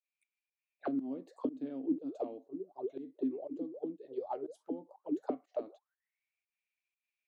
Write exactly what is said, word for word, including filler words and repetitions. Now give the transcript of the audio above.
Erneut konnte er untertauchen und lebte im Untergrund in Johannesburg und Kapstadt.